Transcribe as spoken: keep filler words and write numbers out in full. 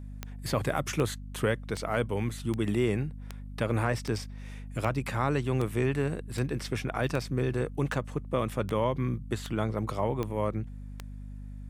ist auch der Abschlusstrack des Albums Jubiläen. Darin heißt es: Radikale junge Wilde sind inzwischen altersmilde, unkaputtbar und verdorben, bist du langsam grau geworden.